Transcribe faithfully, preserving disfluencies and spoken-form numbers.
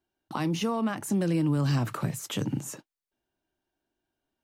I'm sure Maximilian will have questions.